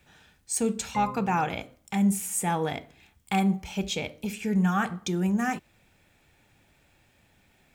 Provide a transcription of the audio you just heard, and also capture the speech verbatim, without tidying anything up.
So talk about it and sell it and pitch it. If you're not doing that,